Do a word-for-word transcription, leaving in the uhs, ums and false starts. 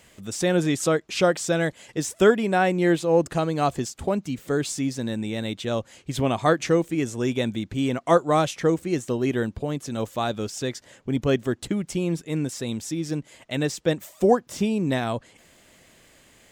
The San Jose Sharks center is thirty-nine years old, coming off his twenty-first season in the N H L. He's won a Hart Trophy as league M V P, an Art Ross Trophy as the leader in points in oh five oh six when he played for two teams in the same season, and has spent fourteen now